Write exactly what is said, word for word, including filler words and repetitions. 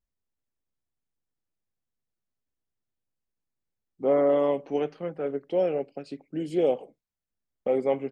Ben, pour être honnête avec toi, j'en pratique plusieurs. Par exemple,